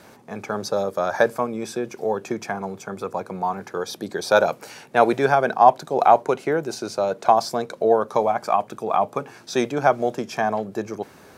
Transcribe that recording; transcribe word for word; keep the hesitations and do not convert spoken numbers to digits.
in terms of uh, headphone usage, or two channel in terms of like a monitor or speaker setup. Now we do have an optical output here. This is a Toslink or a coax optical output, so you do have multi-channel digital.